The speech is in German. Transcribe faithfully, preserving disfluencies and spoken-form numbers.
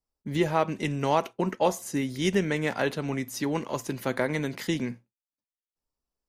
Wir haben in Nord- und Ostsee jede Menge alter Munition aus den vergangenen Kriegen.